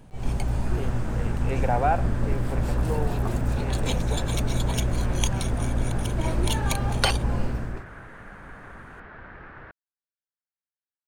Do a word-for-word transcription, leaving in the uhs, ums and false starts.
El, el, el grabar, eh, por ejemplo,